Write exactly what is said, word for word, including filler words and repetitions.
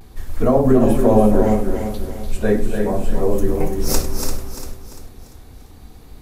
But all bridges fall under state responsibility.